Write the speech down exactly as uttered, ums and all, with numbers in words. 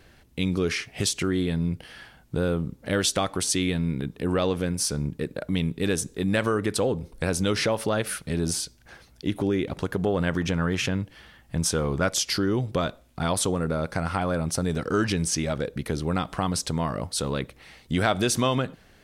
English history and the aristocracy and irrelevance. And it, I mean, it is, it never gets old. It has no shelf life. It is equally applicable in every generation. And so that's true. But I also wanted to kind of highlight on Sunday the urgency of it, because we're not promised tomorrow. So like, you have this moment,